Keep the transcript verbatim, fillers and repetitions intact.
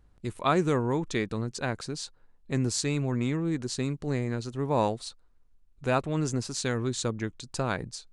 If either rotate on its axis in the same or nearly the same plane as it revolves, that one is necessarily subject to tides.